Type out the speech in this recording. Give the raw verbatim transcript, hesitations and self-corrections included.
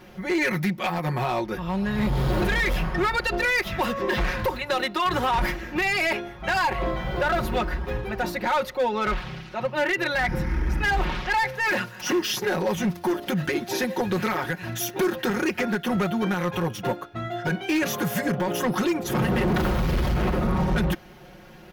weer diep ademhaalde. Oh nee. Terug! We moeten terug! Oh, toch niet naar die doornhaag? Nee, daar! Dat rotsblok. Met dat stuk houtskool erop. Dat op een ridder lijkt. Snel, daarachter! Zo snel als hun korte beentjes hen konden dragen, spurte Rick en de troubadour naar het rotsblok. Een eerste vuurbal sloeg links van hem in. Een